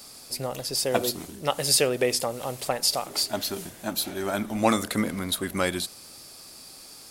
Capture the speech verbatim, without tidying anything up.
It's not necessarily absolutely. not necessarily based on, on plant stocks. Absolutely, absolutely. And one of the commitments we've made is